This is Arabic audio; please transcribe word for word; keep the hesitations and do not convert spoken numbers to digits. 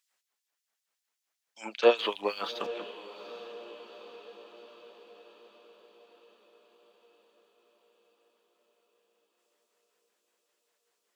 ممتاز والله يا اسطى.